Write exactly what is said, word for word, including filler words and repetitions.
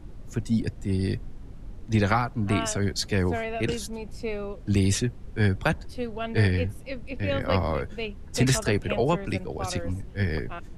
fordi at det litteraten læser skal jo helst læse øh, bredt øh, øh, og tilstræbe et overblik over tingene. Øh,